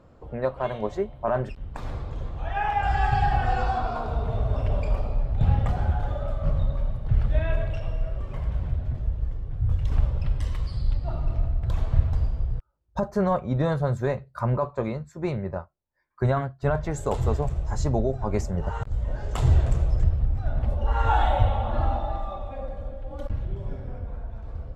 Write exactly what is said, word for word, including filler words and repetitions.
공략하는 것이 바람직. 파트너 이두현 선수의 감각적인 수비입니다. 그냥 지나칠 수 없어서 다시 보고 가겠습니다.